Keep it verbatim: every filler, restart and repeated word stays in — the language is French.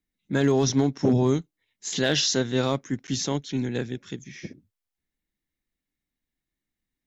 Malheureusement pour eux, Slash s'avéra plus puissant qu'ils ne l'avaient prévu.